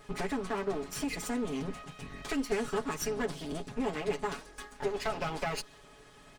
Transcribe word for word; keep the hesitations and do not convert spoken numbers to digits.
执政大陆七十三年，政权合法性问题越来越大。共产党在